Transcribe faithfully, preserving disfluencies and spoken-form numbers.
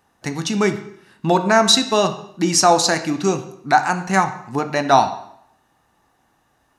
Thành phố Hồ Chí Minh, một nam shipper đi sau xe cứu thương đã ăn theo vượt đèn đỏ.